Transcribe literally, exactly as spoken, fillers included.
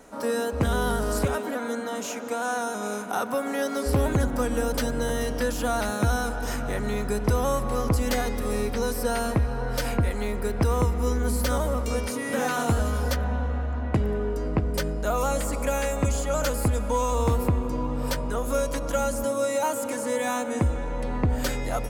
Ты одна с каплями на щеках, обо мне напомнят полеты на этажах. Я не готов был терять твои глаза, я не готов был, но снова потерять. Давай сыграем еще раз в любовь, но в этот раз давай я с козырями. Я